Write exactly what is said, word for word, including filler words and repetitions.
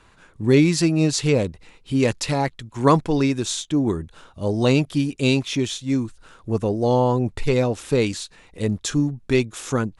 Raising his head, he attacked grumpily the steward, a lanky, anxious youth with a long, pale face and two big front